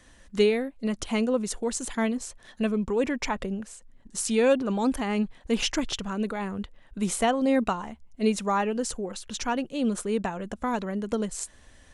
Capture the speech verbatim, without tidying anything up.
There, in a tangle of his horse's harness and of embroidered trappings, the Sieur de la Montaigne lay stretched upon the ground, with his saddle near by, and his riderless horse was trotting aimlessly about at the farther end of the lists.